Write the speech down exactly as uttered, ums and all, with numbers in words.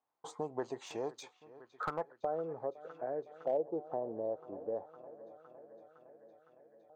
Усныг бэлэгшээж Канакбайн хот хайж гайгүй сайн найр хийлээ.